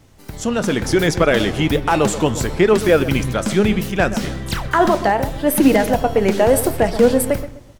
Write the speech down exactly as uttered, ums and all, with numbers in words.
Son las elecciones para elegir a los consejeros de administración y vigilancia. Al votar, recibirás la papeleta de sufragio respectiva.